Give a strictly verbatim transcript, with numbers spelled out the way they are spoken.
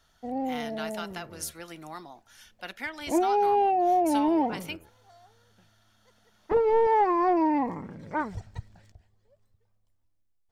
And I thought that was really normal. But apparently it's not normal. So I think...